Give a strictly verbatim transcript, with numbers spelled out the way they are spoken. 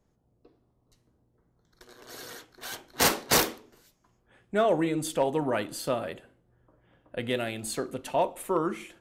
Now I'll reinstall the right side. Again, I insert the top first,